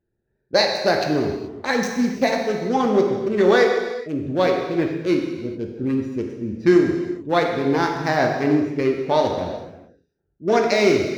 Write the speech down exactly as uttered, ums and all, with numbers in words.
That sectional, Ice-T Catholic won with the three oh eight, and Dwight finished eighth with the three sixty-two. Dwight did not have any state qualifiers. one A,